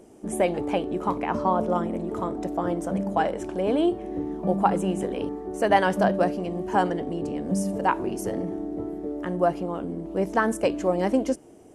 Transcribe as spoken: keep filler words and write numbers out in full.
The same with paint, you can't get a hard line and you can't define something quite as clearly or quite as easily. So then I started working in permanent mediums for that reason and working on with landscape drawing. I think just